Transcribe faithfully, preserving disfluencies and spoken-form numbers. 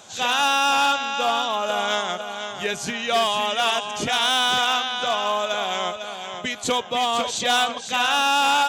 شم دارم یه زیارت کم دارم بی تو باشم غم